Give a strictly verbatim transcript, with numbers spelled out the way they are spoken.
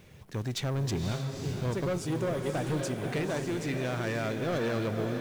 有啲 challenging 啦。即係嗰陣時都係幾大挑戰嘅。幾大挑戰㗎，係啊，因為又又冇